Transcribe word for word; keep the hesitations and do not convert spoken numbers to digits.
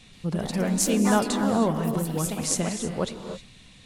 For that Heron seemed not to know either what he said or what he